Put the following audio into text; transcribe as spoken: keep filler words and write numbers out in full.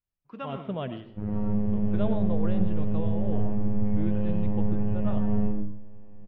まあ、つまり、果物のオレンジの皮を風船にこすったら、